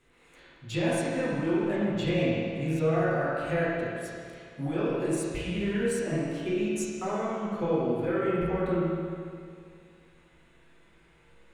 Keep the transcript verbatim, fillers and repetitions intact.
Jessica, Will, and Jane, these are our characters. Will is Peter's and Kate's uncle, very important